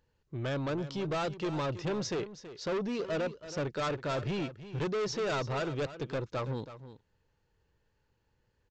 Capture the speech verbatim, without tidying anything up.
मैं मन की बात के माध्यम से सऊदी अरब सरकार का भी हृदय से आभार व्यक्त करता हूं।